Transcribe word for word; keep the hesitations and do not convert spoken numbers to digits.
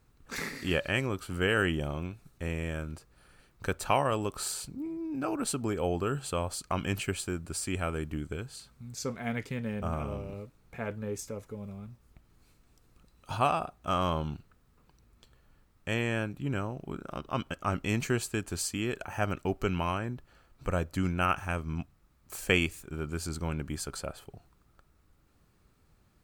Yeah, Aang looks very young, and Katara looks noticeably older, so I'm interested to see how they do this. Some Anakin and um, uh, Padme stuff going on. Ha, um, and you know, I'm I'm interested to see it. I have an open mind, but I do not have faith that this is going to be successful.